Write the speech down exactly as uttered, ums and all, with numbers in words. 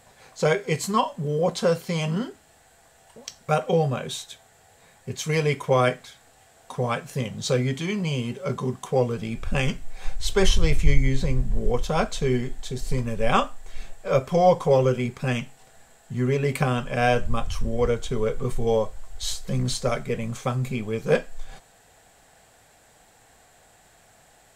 So it's not water thin, but almost. It's really quite quite thin. So you do need a good quality paint, especially if you're using water to, to thin it out. A poor quality paint, you really can't add much water to it before things start getting funky with it.